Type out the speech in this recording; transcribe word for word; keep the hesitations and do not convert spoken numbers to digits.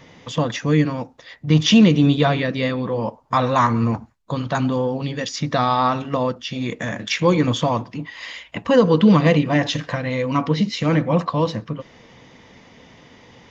lo so, ci vogliono decine di migliaia di euro all'anno, contando università, alloggi, eh, ci vogliono soldi. E poi dopo tu magari vai a cercare una posizione, qualcosa, e poi